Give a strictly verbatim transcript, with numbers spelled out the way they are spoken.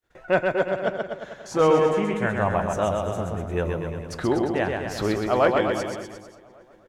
So the T V turns on by itself. That's not a big deal. It's cool. Yeah, sweet. I like it.